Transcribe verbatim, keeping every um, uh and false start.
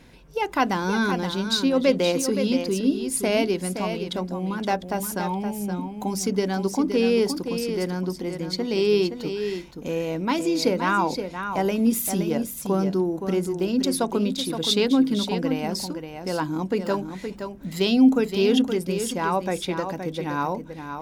E a cada ano, a, cada a gente ano, obedece, a gente o rito obedece e insere, eventualmente, alguma adaptação, adaptação considerando o contexto, considerando o presidente eleito. eleito. É, mas, é, em geral, mas, em geral, ela inicia, ela inicia quando o presidente e a sua comitiva chegam aqui no Congresso, no Congresso pela rampa, pela então, rampa, então vem um cortejo, vem um cortejo presidencial a partir da catedral. Da catedral